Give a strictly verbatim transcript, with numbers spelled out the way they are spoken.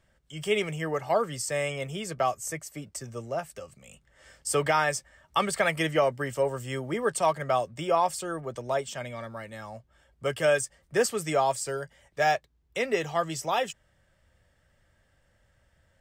you can't even hear what Harvey's saying, and he's about six feet to the left of me. So, guys, I'm just going to give y'all a brief overview. We were talking about the officer with the light shining on him right now, because this was the officer that ended Harvey's live.